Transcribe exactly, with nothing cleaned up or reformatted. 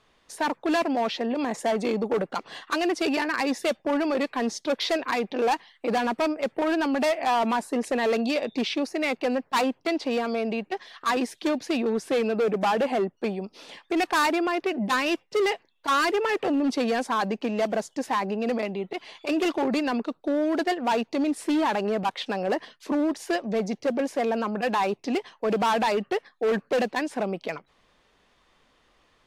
Circular മോഷനിൽ massage ചെയ്ത് കൊടുക്കാം. അങ്ങനെ ചെയ്യുകയാണ് ഐസ് എപ്പോഴും ഒരു കൺസ്ട്രക്ഷൻ ആയിട്ടുള്ള ഇതാണ്. അപ്പം എപ്പോഴും നമ്മുടെ മസിൽസിന് അല്ലെങ്കിൽ ടിഷ്യൂസിനെയൊക്കെ ഒന്ന് ടൈറ്റൻ ചെയ്യാൻ വേണ്ടിയിട്ട് ഐസ് ക്യൂബ്സ് യൂസ് ചെയ്യുന്നത് ഒരുപാട് ഹെൽപ്പ് ചെയ്യും. പിന്നെ കാര്യമായിട്ട് ഡയറ്റില് കാര്യമായിട്ടൊന്നും ചെയ്യാൻ സാധിക്കില്ല ബ്രസ്റ്റ് സാഗിങ്ങിന് വേണ്ടിയിട്ട്. എങ്കിൽ കൂടി നമുക്ക് കൂടുതൽ വൈറ്റമിൻ സി അടങ്ങിയ ഭക്ഷണങ്ങൾ, ഫ്രൂട്ട്സ്, വെജിറ്റബിൾസ് എല്ലാം നമ്മുടെ ഡയറ്റിൽ ഒരുപാടായിട്ട് ഉൾപ്പെടുത്താൻ ശ്രമിക്കണം.